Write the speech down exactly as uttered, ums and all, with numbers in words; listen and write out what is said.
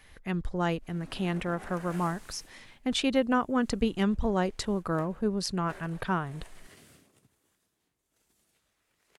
and polite in the candor of her remarks, and she did not want to be impolite to a girl who was not unkind.